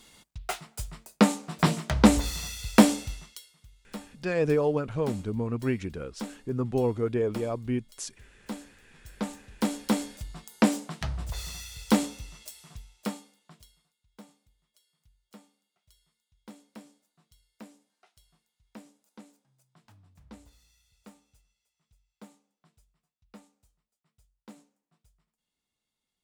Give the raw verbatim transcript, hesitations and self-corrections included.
Day they all went home to Mona Brigida's in the Borgo degli Abbizzi.